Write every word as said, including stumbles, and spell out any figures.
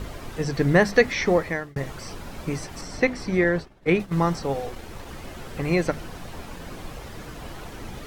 is a domestic shorthair mix. He's six years, eight months old, and he is a